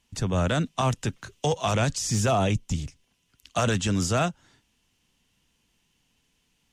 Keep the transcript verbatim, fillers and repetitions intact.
itibaren artık o araç size ait değil. Aracınıza